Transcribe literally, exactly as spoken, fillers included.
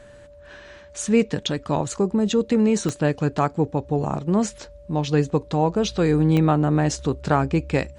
Svite Čajkovskog, međutim, nisu stekle takvu popularnost, možda i zbog toga što je u njima na mestu tragike